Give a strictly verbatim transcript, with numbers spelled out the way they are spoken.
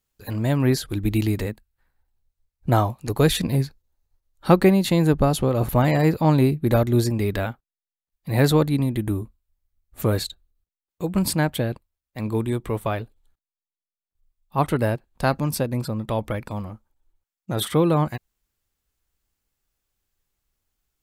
and memories will be deleted. Now, the question is, how can you change the password of My Eyes Only without losing data? And here's what you need to do. First, open Snapchat and go to your profile. After that, tap on Settings on the top right corner. Now scroll down and